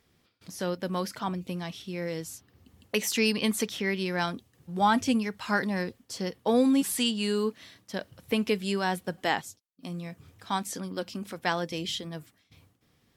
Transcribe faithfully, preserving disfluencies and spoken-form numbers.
So the most common thing I hear is extreme insecurity around wanting your partner to only see you, to think of you as the best. And you're constantly looking for validation of